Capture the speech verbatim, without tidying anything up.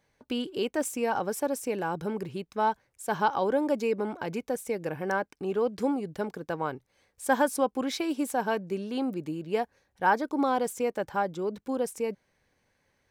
अपि एतस्य अवसरस्य लाभं गृहीत्वा सः औरङ्गजेबम् अजितस्य ग्रहणात् निरोद्धुं युद्धं कृतवान्, सः स्वपुरुषैः सह दिल्लीं विदीर्य, राजकुमारस्य तथा जोधपुरस्य